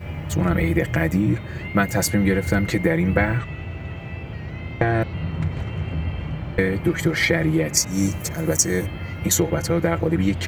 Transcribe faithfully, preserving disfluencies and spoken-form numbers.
تو اون عید قدیر من تصمیم گرفتم که در این بخش دکتر شریعتی، البته این صحبت ها در قالب یک